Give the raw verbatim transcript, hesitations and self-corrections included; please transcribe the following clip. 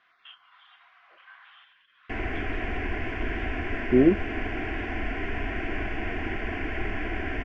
Hm?